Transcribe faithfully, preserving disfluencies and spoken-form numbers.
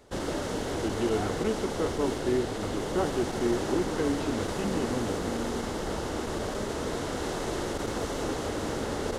Тоді на присипках вовки, на дусках дітки, блискаючи насіння і номери.